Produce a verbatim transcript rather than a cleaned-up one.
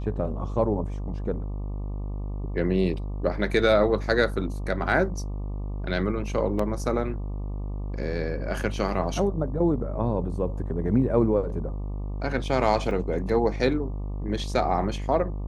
الشتاء نأخره مفيش مشكلة. جميل. يبقى احنا كده أول حاجة في ال- كميعاد هنعمله إن شاء الله مثلا آه، آخر شهر عشرة. أول ما الجو يبقى اه بالظبط كده، جميل أوي الوقت ده. آخر شهر عشرة بيبقى الجو حلو، مش ساقع مش حر،